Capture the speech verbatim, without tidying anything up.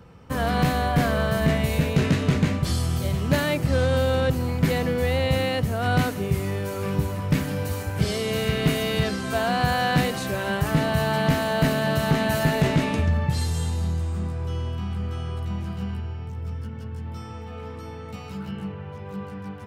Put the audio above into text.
And I couldn't get rid of you if I tried.